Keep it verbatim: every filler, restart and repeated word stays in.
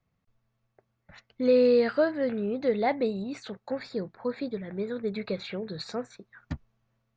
Les revenus de l'abbaye sont confiés au profit de la maison d'éducation de Saint-Cyr.